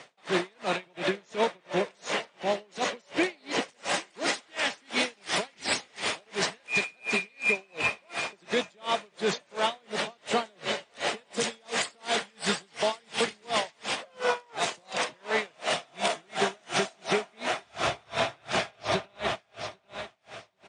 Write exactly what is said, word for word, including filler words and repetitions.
Unable to do so, but follows up with speed. First dashing in, Price out of his head to cut the angle. Does a good job of just corralling the puck, trying to get to the outside, uses his body pretty well. That's off Perry. He's redirected to Suzuki. Denied, denied.